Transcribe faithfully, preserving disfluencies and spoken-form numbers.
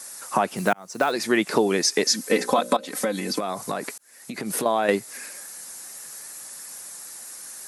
hiking down. So that looks really cool. It's it's it's quite budget friendly as well. Like you can fly